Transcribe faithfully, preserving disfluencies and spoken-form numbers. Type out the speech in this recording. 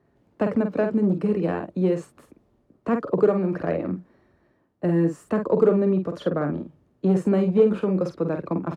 Tak naprawdę Nigeria jest tak ogromnym krajem, z tak ogromnymi potrzebami. Jest największą gospodarką Afryki.